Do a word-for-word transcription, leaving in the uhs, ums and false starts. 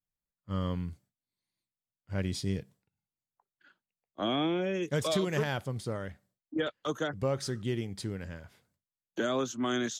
Um, how do you see it? I That's two uh, and a half. I'm sorry. Yeah. Okay. The Bucks are getting two and a half. Dallas minus